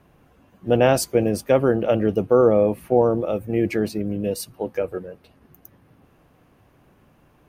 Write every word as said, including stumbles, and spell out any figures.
Manasquan is governed under the Borough form of New Jersey municipal government.